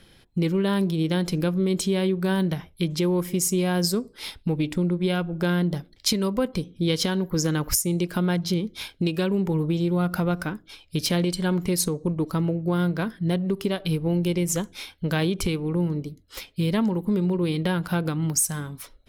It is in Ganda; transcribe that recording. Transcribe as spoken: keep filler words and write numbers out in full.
ne lulangirira nti gavumenti ya Uganda ejjewo ofiisi yaazo mu bitundu bya Buganda. Kino Obote yakyanukuza na kusindika magye ne galumba olubiri lwa Kabaka ekyaleetera Muteesa okudduka mu ggwanga n'addukira e Bungereza ng'ayita e Burundi era mu lukumi mu lwenda nkaaga mu musanvu.